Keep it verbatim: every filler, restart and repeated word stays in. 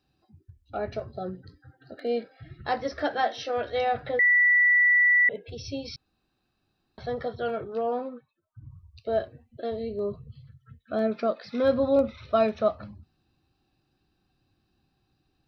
Or drop them. Okay, I just cut that short there because of pieces. I think I've done it wrong, but there we go. Fire truck's movable. Fire truck.